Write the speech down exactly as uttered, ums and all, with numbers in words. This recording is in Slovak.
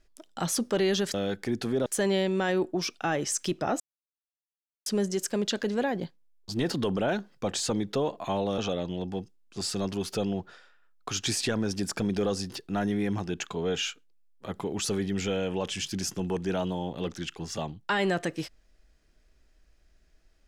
A super je, že v cene majú už aj skipas. Musíme s deckami čakať v rade. Znie to dobré, páči sa mi to, ale žarano, lebo zase na druhú stranu, akože či stiame s deckami doraziť na nevý MHDčko, vieš, ako už sa vidím, že vlačím štyri snowboardy ráno električkou sám. Aj na takých